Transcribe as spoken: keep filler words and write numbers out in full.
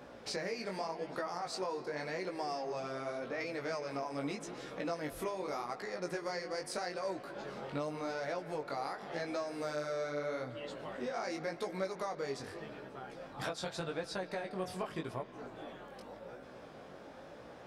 Ze helemaal op elkaar aansloten en helemaal uh, de ene wel en de ander niet. En dan in flow raken, ja, dat hebben wij bij het zeilen ook. Dan uh, helpen we elkaar en dan, uh, ja, je bent toch met elkaar bezig. Je gaat straks naar de wedstrijd kijken, wat verwacht je ervan?